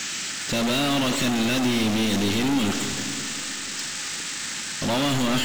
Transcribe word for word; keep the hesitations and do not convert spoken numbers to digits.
تبارك الذي بيده الملك. رواه